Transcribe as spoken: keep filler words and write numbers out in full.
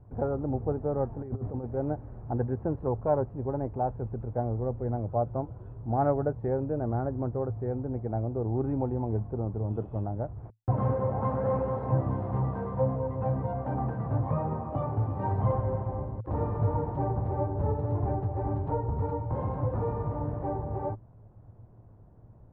அது வந்து முப்பது பேர் இடத்துல இருபத்தொம்பது பேர்னு அந்த டிஸ்டன்ஸில் உட்கார வச்சு கூட நான் கிளாஸ் எடுத்துகிட்டு இருக்காங்க. அது கூட போய் நாங்கள் பார்த்தோம். மாணவரோட சேர்ந்து நான் மேனேஜ்மெண்ட்டோடு சேர்ந்து இன்றைக்கி நாங்கள் வந்து ஒரு உறுதிமொழியும் அங்கே எடுத்துகிட்டு வந்துட்டு வந்திருக்கோம். நாங்கள்